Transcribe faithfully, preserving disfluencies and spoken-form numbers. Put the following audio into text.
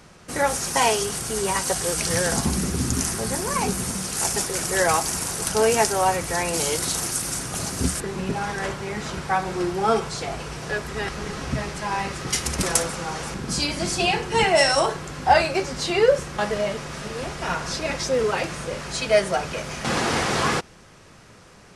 Girl's face. Yeah, that's a good girl. Was it right? That's a good girl. Chloe has a lot of drainage. The knee on right there, she probably won't shake. Okay. Go tight. Girl's nice. Choose a shampoo. Oh, you get to choose? I did. Yeah. She actually likes it. She does like it.